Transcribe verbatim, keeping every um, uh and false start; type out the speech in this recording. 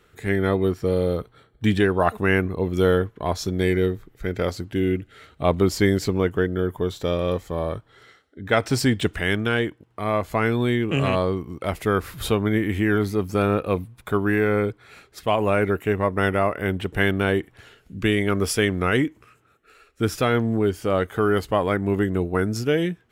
hanging out with uh, D J Rockman over there, Austin native, fantastic dude. I've uh, been seeing some like great nerdcore stuff. Uh, got to see Japan Night uh, finally mm-hmm. uh, after so many years of the of Korea Spotlight or K-pop Night Out and Japan Night being on the same night. This time with uh, Korea Spotlight moving to Wednesday.